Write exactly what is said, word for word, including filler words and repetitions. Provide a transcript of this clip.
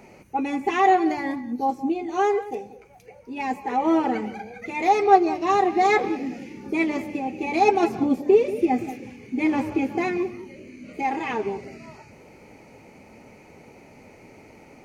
Comenzaron en dos mil once y hasta ahora queremos llegar a ver de los que queremos justicias, de los que están cerrados.